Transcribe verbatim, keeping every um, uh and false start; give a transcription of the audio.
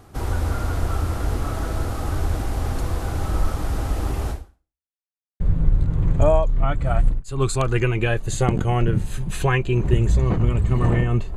Oh, okay. So it looks like they're going to go for some kind of flanking thing, so I'm going to come around